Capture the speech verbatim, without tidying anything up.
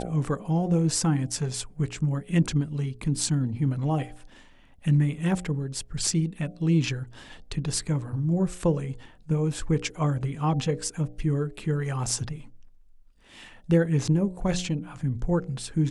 over all those sciences which more intimately concern human life, and may afterwards proceed at leisure to discover more fully those which are the objects of pure curiosity. There is no question of importance whose